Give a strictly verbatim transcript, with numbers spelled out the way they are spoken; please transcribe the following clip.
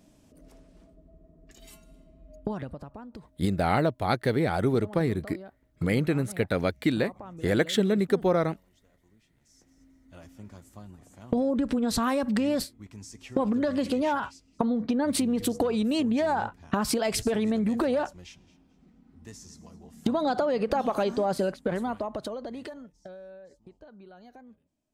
இந்த ஆளை பார்க்கவே அருவருப்பா இருக்கு. மெயின்டெனன்ஸ் கட்ட வக்கில்ல, எலெக்ஷன்ல நிக்க போறாராம். Oh, dia punya sayap, guys. Wah, bener guys, kayaknya kemungkinan si Mitsuko ini dia hasil eksperimen juga ya. Cuma nggak tahu ya kita apakah itu hasil eksperimen atau apa. Soalnya tadi kan uh, kita bilangnya kan